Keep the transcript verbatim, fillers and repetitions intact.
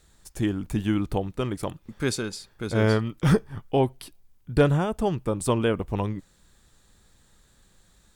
till, till jultomten liksom. Precis, precis. Um, och den här tomten som levde på någon